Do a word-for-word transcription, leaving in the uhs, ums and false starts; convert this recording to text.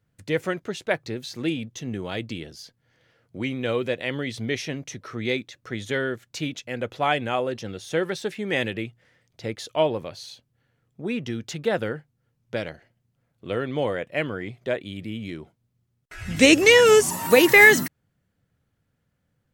Different perspectives lead to new ideas. We know that Emory's mission to create, preserve, teach, and apply knowledge in the service of humanity takes all of us. We do together better. Learn more at emory dot e d u. Big news! Wayfair's